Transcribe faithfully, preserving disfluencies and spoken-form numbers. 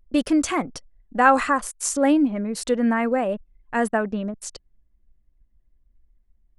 Be content, thou hast slain him who stood in thy way, as thou deemedst.